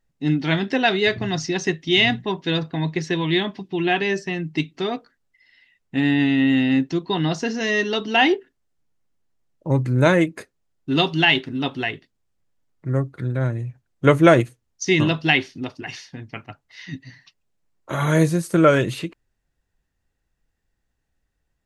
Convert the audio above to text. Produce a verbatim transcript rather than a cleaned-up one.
En- Realmente la había conocido hace tiempo, pero como que se volvieron populares en TikTok. Eh, ¿tú conoces eh, Love Live? Out like, Love Live, Love Live. Love Life. Love Life. Sí, No. Love Live, Love Live, en verdad. Ah, es esto la de Chic.